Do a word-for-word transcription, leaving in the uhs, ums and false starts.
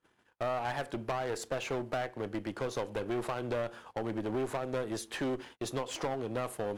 Uh, I have to buy a special bag maybe because of the viewfinder, or maybe the viewfinder is too is not strong enough for